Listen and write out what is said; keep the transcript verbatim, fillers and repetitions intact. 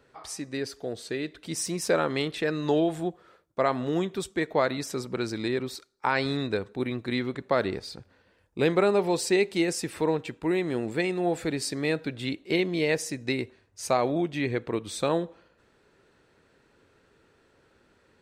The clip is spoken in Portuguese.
ápice desse conceito que, sinceramente, é novo para muitos pecuaristas brasileiros ainda, por incrível que pareça. Lembrando a você que esse Fronte Premium vem no oferecimento de M S D Saúde e Reprodução,